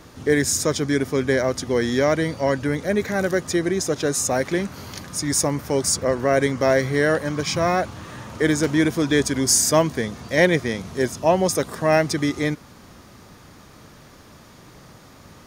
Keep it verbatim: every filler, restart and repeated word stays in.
It is such a beautiful day out to go yachting or doing any kind of activity such as cycling. See some folks uh, riding by here in the shot. It is a beautiful day to do something, anything. It's almost a crime to be in